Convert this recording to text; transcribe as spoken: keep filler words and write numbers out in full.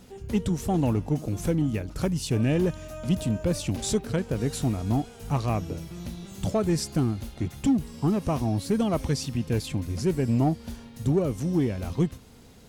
Étouffant dans le cocon familial traditionnel, vit une passion secrète avec son amant arabe. Trois destins que tout, en apparence et dans la précipitation des événements, doit vouer à la rupture.